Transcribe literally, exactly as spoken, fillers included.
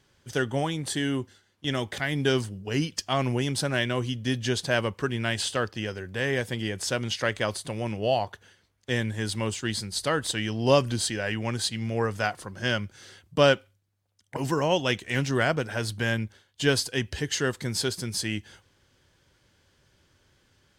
if they're going to, you know, kind of wait on Williamson. I know he did just have a pretty nice start the other day. I think he had seven strikeouts to one walk in his most recent start. So you love to see that. You want to see more of that from him. But overall, like, Andrew Abbott has been just a picture of consistency